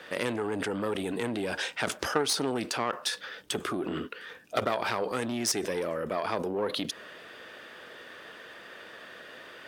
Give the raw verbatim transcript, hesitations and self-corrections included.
and Narendra Modi in India have personally talked to Putin about how uneasy they are, about how the war keeps